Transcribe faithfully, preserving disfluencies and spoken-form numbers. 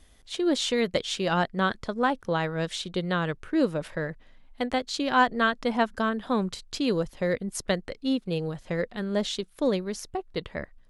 She was sure that she ought not to like Lyra if she did not approve of her, and that she ought not to have gone home to tea with her and spent the evening with her unless she fully respected her.